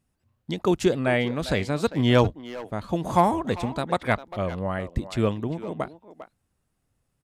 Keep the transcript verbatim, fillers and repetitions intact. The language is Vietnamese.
Những câu chuyện này nó xảy ra rất nhiều và không khó để chúng ta bắt gặp ở ngoài thị trường, đúng không các bạn?